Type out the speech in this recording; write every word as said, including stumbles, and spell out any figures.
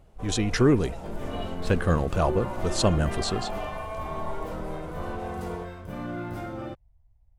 You see, truly, said Colonel Talbot with some emphasis.